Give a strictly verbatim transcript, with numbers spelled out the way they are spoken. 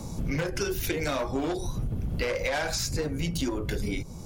Mittelfinger hoch, der erste Videodreh.